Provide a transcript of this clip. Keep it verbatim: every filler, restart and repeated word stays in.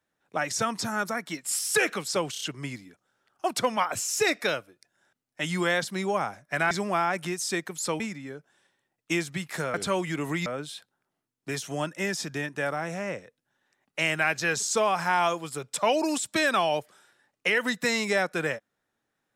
Like, sometimes I get sick of social media. I'm talking about sick of it. And you ask me why. And the reason why I get sick of social media is because I told you the reason this one incident that I had. And I just saw how it was a total spinoff, everything after that.